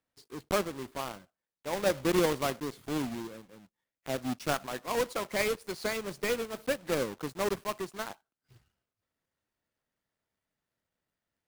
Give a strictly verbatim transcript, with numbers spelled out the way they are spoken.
It's, it's perfectly fine. Don't let videos like this fool you and, and have you trapped like, oh, it's okay. It's the same as dating a fit girl. Because no, the fuck it's not.